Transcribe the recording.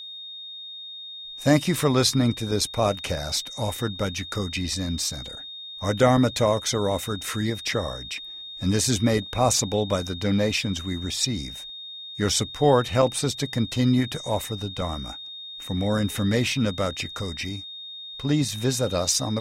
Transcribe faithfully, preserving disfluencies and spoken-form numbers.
Thank you for listening to this podcast offered by Jikoji Zen Center. Our Dharma talks are offered free of charge, and this is made possible by the donations we receive. Your support helps us to continue to offer the Dharma. For more information about Jikoji, please visit us on the